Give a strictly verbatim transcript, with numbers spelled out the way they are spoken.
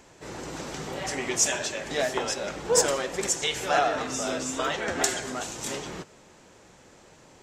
It's gonna be a good sound check. Yeah, I feel I think it. so. So I think it's A flat. Uh, minor, major, major.